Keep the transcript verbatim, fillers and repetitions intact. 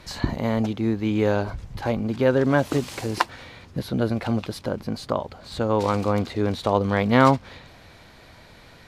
and you do the uh, tighten together method, because this one doesn't come with the studs installed. So I'm going to install them right now.